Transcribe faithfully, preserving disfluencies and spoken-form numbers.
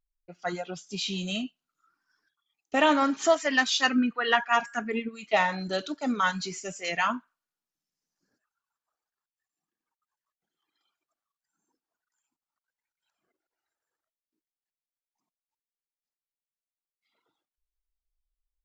che fa gli arrosticini, però non so se lasciarmi quella carta per il weekend. Tu che mangi stasera?